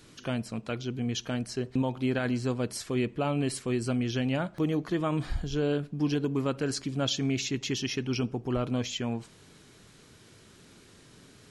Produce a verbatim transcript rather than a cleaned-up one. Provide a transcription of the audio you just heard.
mieszkańcom, tak żeby mieszkańcy mogli realizować swoje plany, swoje zamierzenia, bo nie ukrywam, że budżet obywatelski w naszym mieście cieszy się dużą popularnością.